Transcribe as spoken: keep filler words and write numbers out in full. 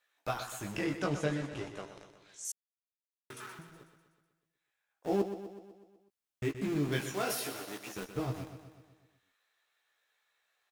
Parce Gaëtan, salut Gaëtan. On est une nouvelle fois sur un épisode d'Ordre.